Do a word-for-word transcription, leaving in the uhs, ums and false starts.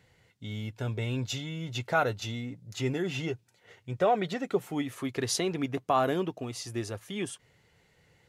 e também de, de cara, de, de energia. Então, à medida que eu fui, fui crescendo e me deparando com esses desafios,